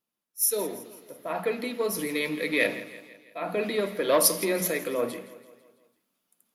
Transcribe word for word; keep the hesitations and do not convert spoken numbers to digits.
So, the faculty was renamed again, Faculty of Philosophy and Psychology.